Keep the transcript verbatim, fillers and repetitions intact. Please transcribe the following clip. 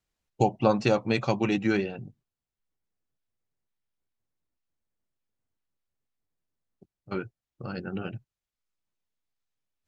Toplantı yapmayı kabul ediyor yani. Evet. Aynen öyle.